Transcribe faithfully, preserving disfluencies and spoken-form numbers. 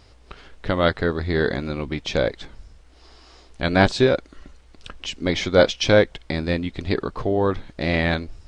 come back over here, and then it'll be checked. And that's it. Make sure that's checked, and then you can hit record, and